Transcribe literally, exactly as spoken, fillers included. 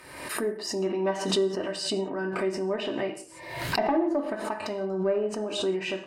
groups and giving messages at our student-run praise and worship nights, I find myself reflecting on the ways in which leadership